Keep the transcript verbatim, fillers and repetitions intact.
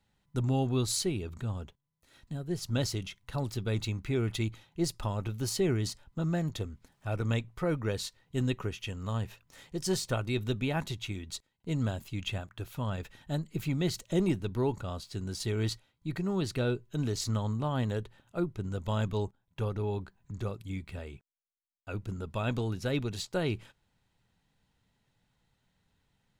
the more we'll see of God. Now, this message, Cultivating Purity, is part of the series Momentum, How to Make Progress in the Christian Life. It's a study of the Beatitudes in Matthew chapter five, and if you missed any of the broadcasts in the series, you can always go and listen online at open the bible dot org dot U K. Open the Bible is able to stay